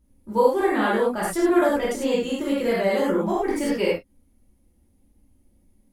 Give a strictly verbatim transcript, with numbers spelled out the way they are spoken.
ஒவ்வொரு நாளும் கஸ்டமரோட பிரச்சனையை தீர்த்து வைக்கிற வேலை ரொம்ப பிடிச்சிருக்கு.